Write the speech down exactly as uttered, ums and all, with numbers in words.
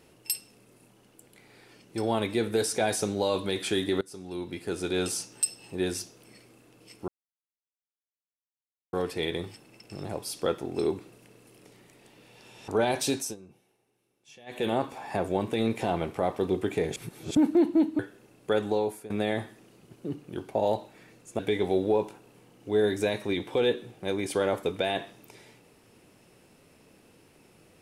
You'll want to give this guy some love. Make sure you give it some lube because it is it is rotating. And it helps spread the lube. Ratchets and shacking up have one thing in common: proper lubrication. Bread loaf in there, your pawl. It's not big of a whoop where exactly you put it, at least right off the bat.